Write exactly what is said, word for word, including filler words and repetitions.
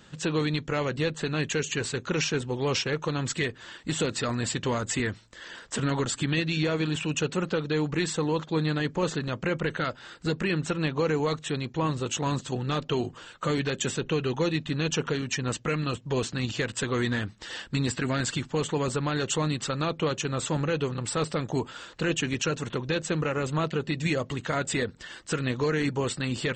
U Hercegovini prava djece najčešće se krše zbog loše ekonomske i socijalne situacije. Crnogorski mediji javili su u četvrtak da je u Briselu otklonjena i posljednja prepreka za prijem Crne Gore u akcioni plan za članstvo u NATO-u, kao i da će se to dogoditi ne čekajući na spremnost Bosne i Hercegovine. Ministri vanjskih poslova zemalja članica NATO-a će na svom redovnom sastanku trećeg i četvrtog decembra razmatrati dvije aplikacije, Crne Gore i Bosne i Hercegovine.